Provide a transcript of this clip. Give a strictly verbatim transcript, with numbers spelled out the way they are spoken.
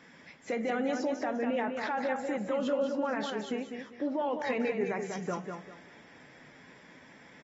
Ces derniers sont amenés à traverser dangereusement la chaussée, pouvant entraîner des accidents.